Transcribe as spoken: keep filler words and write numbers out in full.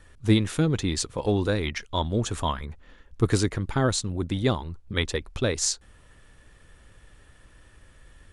The infirmities of old age are mortifying, because a comparison with the young may take place.